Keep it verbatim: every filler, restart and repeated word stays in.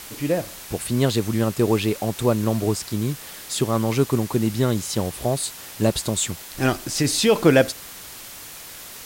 populaire. Pour finir, j'ai voulu interroger Antoine Lambroschini sur un enjeu que l'on connaît bien ici en France, l'abstention. Alors, c'est sûr que l'abstention